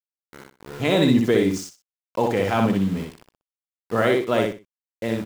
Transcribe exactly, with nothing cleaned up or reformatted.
hand in your face, okay, how many you make? Right? Like, and